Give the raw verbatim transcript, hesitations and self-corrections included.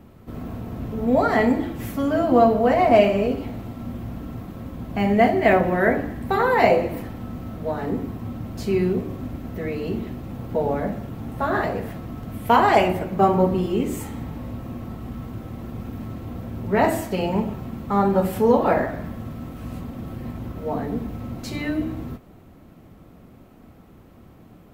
One flew away, and then there were five. One, two, three, four, five. Five bumblebees resting on the floor. One, two,